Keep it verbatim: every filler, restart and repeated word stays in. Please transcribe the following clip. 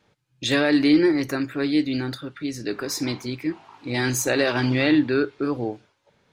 Géraldine est employée d'une entreprise de cosmétiques et a un salaire annuel de euros.